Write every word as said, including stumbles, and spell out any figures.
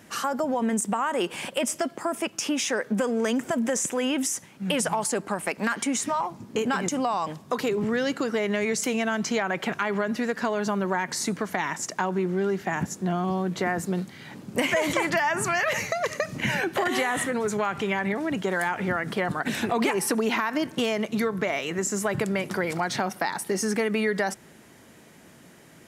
hug a woman's body. It's the perfect t-shirt. The length of the sleeves mm-hmm. is also perfect. Not too small, it not is. too long. Okay, really quickly, I know you're seeing it on Tiana. Can I run through the colors on the rack super fast? I'll be really fast. No, Jasmine. Thank you, Jasmine. Poor Jasmine was walking out here. We're gonna get her out here on camera. Okay, yeah. So we have it in your bay. This is like a mint green. Watch how fast. This is gonna be your dust.